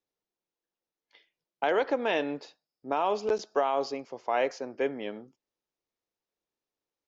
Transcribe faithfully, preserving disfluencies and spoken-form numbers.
I recommend mouseless browsing for Firefox and Vimium.